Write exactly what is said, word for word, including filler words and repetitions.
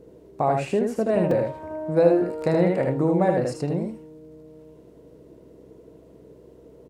Partial surrender. Well, can it undo my destiny?